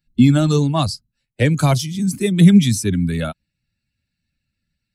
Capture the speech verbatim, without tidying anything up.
İnanılmaz. Hem karşı cinsteyim hem cinslerimde ya.